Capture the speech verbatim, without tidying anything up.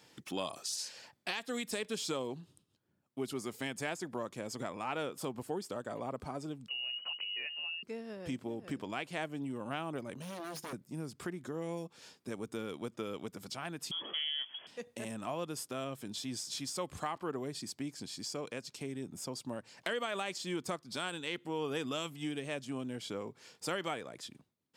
Plus. After we taped the show, which was a fantastic broadcast, so got a lot of so before we start, got a lot of positive good people. Good. People like having you around. They're like, man, there's that you know this pretty girl that with the with the with the vagina teeth and all of this stuff, and she's she's so proper the way she speaks, and she's so educated and so smart. Everybody likes you. I talked to John and April. They love you. They had you on their show, so everybody likes you.